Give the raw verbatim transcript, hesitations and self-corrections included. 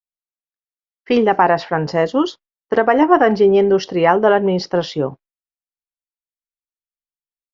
Fill de pares francesos, treballava d'enginyer industrial de l'administració.